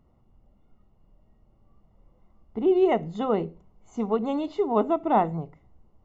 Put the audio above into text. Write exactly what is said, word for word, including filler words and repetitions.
привет джой сегодня ничего за праздник